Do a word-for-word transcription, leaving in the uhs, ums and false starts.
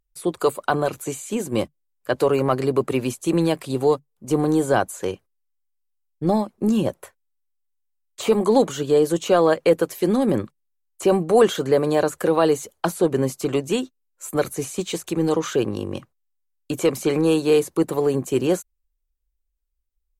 предрассудков о нарциссизме, которые могли бы привести меня к его демонизации. Но нет. Чем глубже я изучала этот феномен, тем больше для меня раскрывались особенности людей с нарциссическими нарушениями, и тем сильнее я испытывала интерес